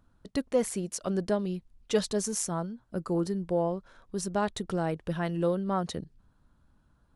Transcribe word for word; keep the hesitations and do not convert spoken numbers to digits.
took their seats on the dummy just as the sun, a golden ball, was about to glide behind Lone Mountain.